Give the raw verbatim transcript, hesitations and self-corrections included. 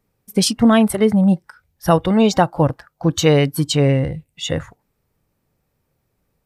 și tu n-ai înțeles nimic sau tu nu ești de acord cu ce zice șeful.